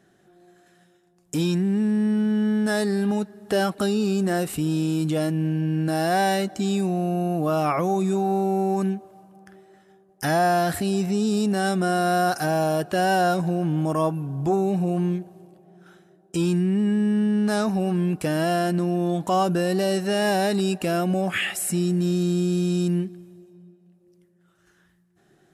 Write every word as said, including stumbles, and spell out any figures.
إن المتقين في جنات وعيون آخذين ما آتاهم ربهم إنهم كانوا قبل ذلك محسنين